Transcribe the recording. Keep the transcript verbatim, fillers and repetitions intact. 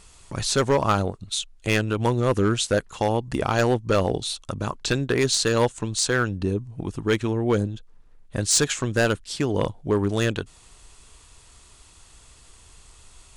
by several islands, and among others that called the Isle of Bells, about ten days' sail from Serendib with a regular wind, and six from that of Kela, where we landed.